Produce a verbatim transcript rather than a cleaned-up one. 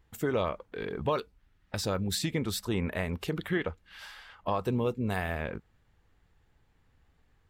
føler øh, vold, altså musikindustrien er en kæmpe køter, og den måde, den er